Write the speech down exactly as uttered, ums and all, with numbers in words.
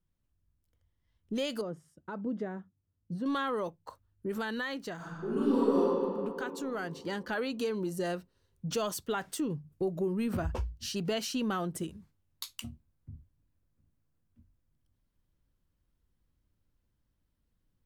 Lagos, Abuja, Zuma Rock, River Niger, Olumoro, Budukatu Ranch, Yankari Game Reserve, Jos Plateau, Ogun River, Shibeshi Mountain.